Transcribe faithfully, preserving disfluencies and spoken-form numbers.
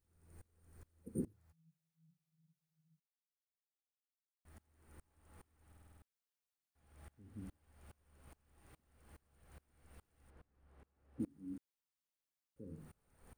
Hı hı. Hı hı. Evet.